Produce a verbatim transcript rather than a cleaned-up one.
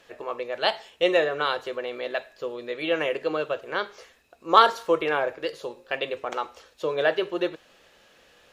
இருக்கும் அப்படிங்கிறதுல எந்த விதம்னா ஆட்சேபனையுமே இல்லை. ஸோ இந்த வீடியோ நான் எடுக்கும்போது பார்த்தீங்கன்னா மார்ச் ஃபோர்டீனாக இருக்குது. ஸோ கண்டினியூ பண்ணலாம். ஸோ உங்கள் எல்லாத்தையும் புது